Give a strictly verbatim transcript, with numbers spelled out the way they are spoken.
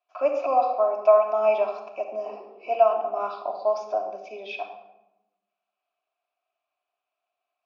Cuidfeachmhar dar naireacht iad na hoileáin amach ó chósta na tíre seo.